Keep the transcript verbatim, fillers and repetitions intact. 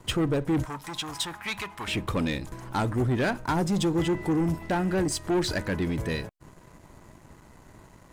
বছরব্যাপী ভর্তি চলছে ক্রিকেট প্রশিক্ষণে। আগ্রহীরা আজই যোগাযোগ করুন টাঙ্গাইল স্পোর্টস একাডেমিতে।